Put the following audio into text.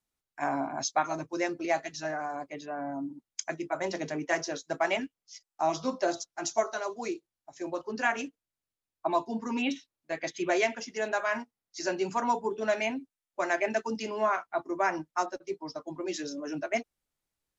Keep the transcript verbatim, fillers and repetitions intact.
es parla de poder ampliar aquests equipaments, aquests habitatges dependent. Els dubtes ens porten avui a fer un vot contrari, amb el compromís que si veiem que això tira endavant, si se'ns informa oportunament, quan haguem de continuar aprovant altres tipus de compromisos de l'Ajuntament,